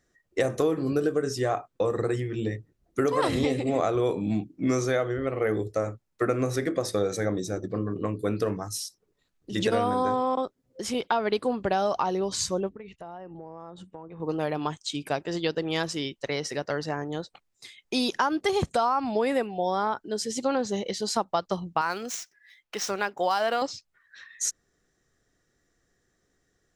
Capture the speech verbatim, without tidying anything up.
y a todo el mundo le parecía horrible. Pero para mí es como algo, mm, no sé, a mí me re gusta, pero no sé qué pasó de esa camisa, tipo, no, no encuentro más, literalmente. Yo sí habré comprado algo solo porque estaba de moda, supongo que fue cuando era más chica, que sé yo, tenía así trece catorce años. Y antes estaba muy de moda, no sé si conoces esos zapatos Vans que son a cuadros.